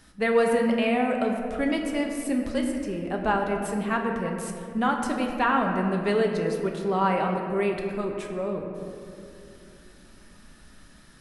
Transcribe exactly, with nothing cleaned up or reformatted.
There was an air of primitive simplicity about its inhabitants, not to be found in the villages which lie on the great coach road.